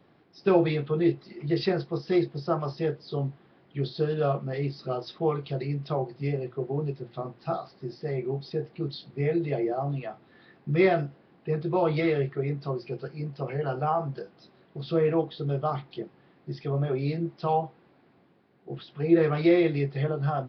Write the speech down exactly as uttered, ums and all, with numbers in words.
står vi inför nytt. Det känns precis på samma sätt som Josua med Israels folk hade intagit Jeriko och vunnit en fantastisk seger och uppsett Guds väldiga gärningar. Men det är inte bara Jeriko intaget, vi ska ta inta hela landet. Och så är det också med Vacken. Vi ska vara med och inta och sprida evangeliet till hela den här